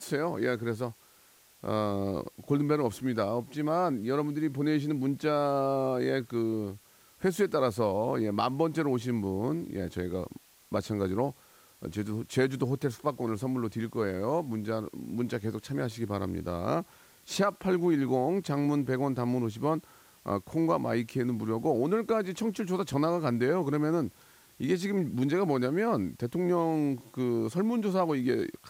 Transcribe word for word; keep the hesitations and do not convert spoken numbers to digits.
없어요. 예, 그래서 어, 골든벨은 없습니다. 없지만 여러분들이 보내시는 문자의 그 횟수에 따라서 예, 만 번째로 오신 분, 예, 저희가 마찬가지로 제주, 제주도 호텔 숙박권을 선물로 드릴 거예요. 문자 문자 계속 참여하시기 바랍니다. 샵 팔구일공, 장문 백 원, 단문 오십 원, 어, 콩과 마이키에는 무료고, 오늘까지 청취율 조사 전화가 간대요. 그러면은 이게 지금 문제가 뭐냐면 대통령 그 설문조사하고 이게